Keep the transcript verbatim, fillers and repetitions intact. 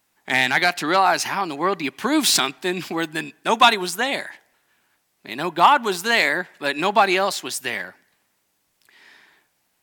And I got to realize, how in the world do you prove something where the, nobody was there? You know, God was there, but nobody else was there.